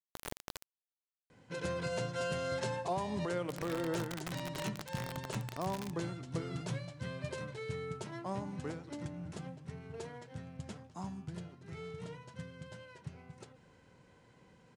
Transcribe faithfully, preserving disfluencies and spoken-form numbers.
Umbrella bird, umbrella bird, umbrella bird, umbrella bird.